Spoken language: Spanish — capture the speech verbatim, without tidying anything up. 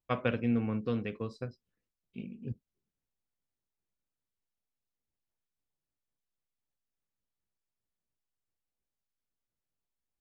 va perdiendo un montón de cosas. Y